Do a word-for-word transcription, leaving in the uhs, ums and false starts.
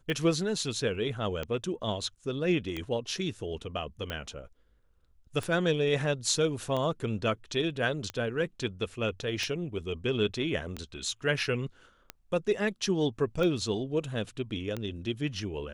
It was necessary, however, to ask the lady what she thought about the matter. The family had so far conducted and directed the flirtation with ability and discretion, but the actual proposal would have to be an individual